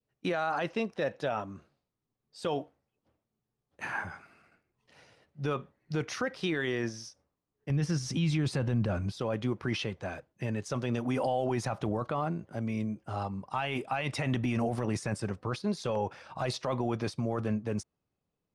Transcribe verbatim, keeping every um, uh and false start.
Yeah, I think that um, so the the trick here is, and this is easier said than done, so I do appreciate that, and it's something that we always have to work on. I mean, um, I I tend to be an overly sensitive person, so I struggle with this more than than